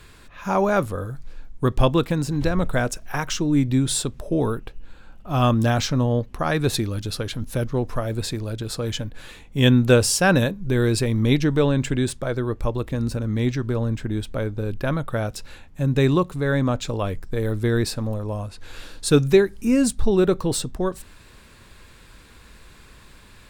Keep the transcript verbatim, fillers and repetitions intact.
However, Republicans and Democrats actually do support um, national privacy legislation, federal privacy legislation. In the Senate, there is a major bill introduced by the Republicans and a major bill introduced by the Democrats, and they look very much alike. They are very similar laws. So there is political support